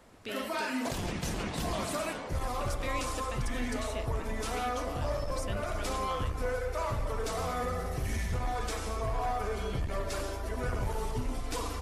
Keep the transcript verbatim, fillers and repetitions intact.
being done experienced a better way to ship with a free trial of SendPro Online.